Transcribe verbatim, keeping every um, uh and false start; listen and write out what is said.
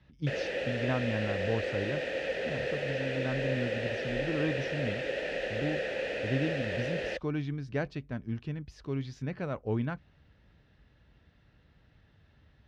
Hiç ilgilenmeyenler borsayla, yani çok bizi ilgilendirmiyor gibi düşünebilir. Öyle düşünmeyin. Bu dediğim gibi bizim psikolojimiz gerçekten ülkenin psikolojisi ne kadar oynak